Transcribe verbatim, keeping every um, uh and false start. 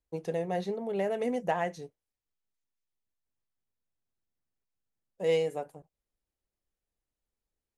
Muito, né? Imagina mulher da mesma idade. É, exato.